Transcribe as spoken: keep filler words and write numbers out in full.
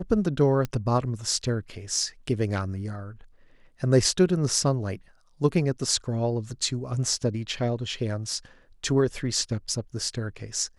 opened the door at the bottom of the staircase, giving on the yard, and they stood in the sunlight, looking at the scrawl of the two unsteady childish hands two or three steps up the staircase.